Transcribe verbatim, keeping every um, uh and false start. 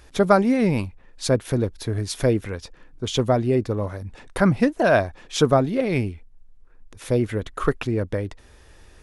"Chevalier," said Philip to his favourite, the Chevalier de Lorraine, "come hither, Chevalier." The favourite quickly obeyed.